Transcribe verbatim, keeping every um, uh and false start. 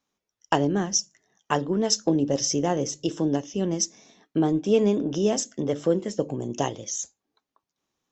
Además, algunas universidades y fundaciones mantienen guías de fuentes documentales.